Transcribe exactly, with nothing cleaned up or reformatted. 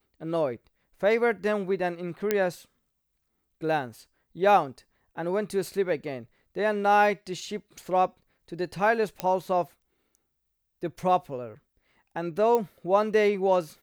annoyed, favored them with an incurious glance, yawned, and went to sleep again. Day and night the ship throbbed to the tireless pulse of the propeller, and though one day was